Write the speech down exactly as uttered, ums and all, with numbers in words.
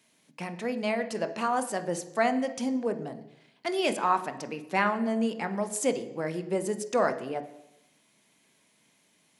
Country near to the palace of his friend the Tin Woodman, and he is often to be found in the Emerald City, where he visits Dorothy at